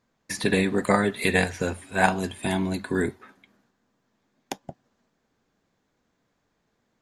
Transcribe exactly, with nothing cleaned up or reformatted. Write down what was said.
Today regard it as a valid family group.